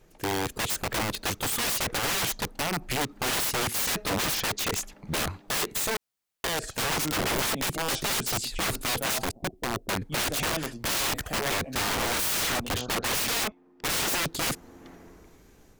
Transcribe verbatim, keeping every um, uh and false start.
Ты хочешь сказать, что тусуйся, я понимаю, что там пьют паси, и все, то высшая честь. Да. И все к тому, что вы не можете сейчас продать опыт, проект, это шоки, что-то еще,